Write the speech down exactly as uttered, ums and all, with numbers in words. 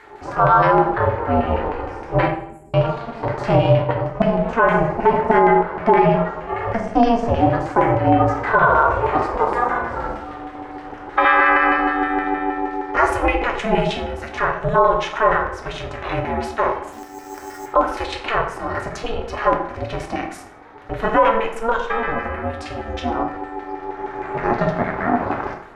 As the repatriations attract large crowds wishing to pay their respects, Oxfordshire Council has a team to help with logistics, and for them it's much more than a routine job.